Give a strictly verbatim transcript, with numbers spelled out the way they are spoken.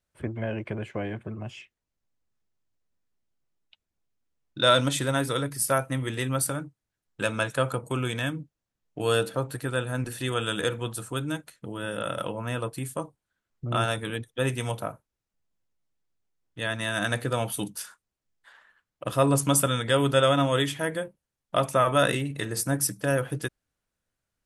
في دماغي كده شوية في المشي. لا، المشي ده انا عايز اقول لك الساعه اتنين بالليل مثلا، لما الكوكب كله ينام، وتحط كده الهاند فري ولا الايربودز في ودنك واغنيه لطيفه. مم. انا بالنسبه لي دي متعه. يعني انا أنا كده مبسوط. اخلص مثلا الجو ده لو انا موريش حاجه، اطلع بقى ايه السناكس بتاعي وحته